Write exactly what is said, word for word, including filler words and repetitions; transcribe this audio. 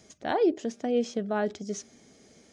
i przestaje się walczyć z